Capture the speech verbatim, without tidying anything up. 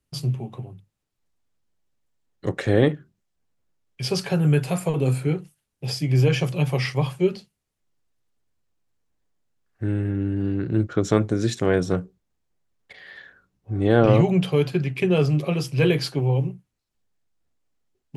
Das ist ein Pokémon. Okay. Ist das keine Metapher dafür, dass die Gesellschaft einfach schwach wird? Hm, interessante Sichtweise. Die Ja, Jugend heute, die Kinder sind alles Lelleks geworden,